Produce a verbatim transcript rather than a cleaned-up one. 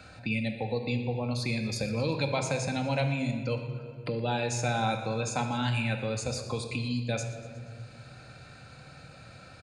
tiene poco tiempo conociéndose, luego que pasa ese enamoramiento, toda esa, toda esa magia, todas esas cosquillitas